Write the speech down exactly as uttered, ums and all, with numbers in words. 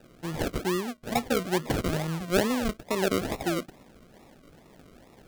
and he, covered with sand, running up the little steep.